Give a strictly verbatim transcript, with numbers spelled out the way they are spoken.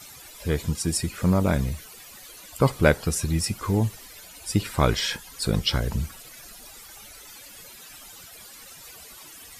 rechnet sie sich von alleine. Doch bleibt das Risiko, sich falsch zu entscheiden.